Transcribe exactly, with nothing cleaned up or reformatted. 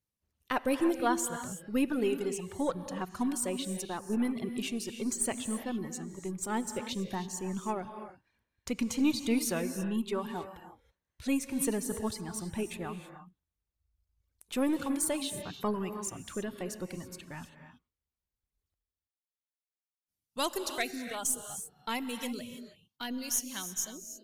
At Breaking the Glass Slipper, we believe it is important to have conversations about women and issues of intersectional feminism within science fiction, fantasy, and horror. To continue to do so, we need your help. Please consider supporting us on Patreon. Join the conversation by following us on Twitter, Facebook, and Instagram. Welcome to Breaking the Glass Slipper. I'm Megan Lee. I'm Lucy Hounston.